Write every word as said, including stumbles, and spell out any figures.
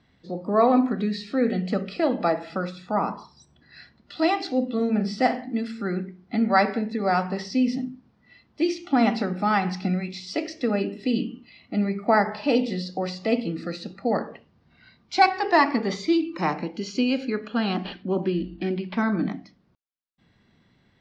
will grow and produce fruit until killed by the first frost. The plants will bloom and set new fruit and ripen throughout the season. These plants or vines can reach six to eight feet and require cages or staking for support. Check the back of the seed packet to see if your plant will be indeterminate.